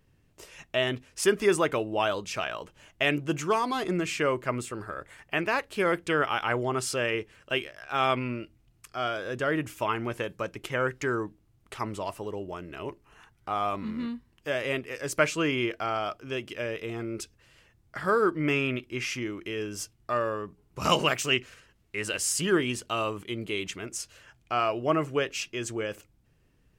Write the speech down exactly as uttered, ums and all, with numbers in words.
And Cynthia's like a wild child. And the drama in the show comes from her. And that character, I, I want to say, like, um, uh, Dari did fine with it, but the character comes off a little one note. Um, mm-hmm. And especially, uh, the, uh, and her main issue is, uh, well, actually, is a series of engagements, uh, one of which is with